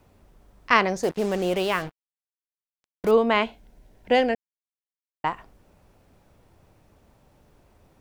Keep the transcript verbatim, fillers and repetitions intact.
อ่านหนังสือพิมพ์วันนี้หรือยังรู้ไหมเรื่องนั้นละ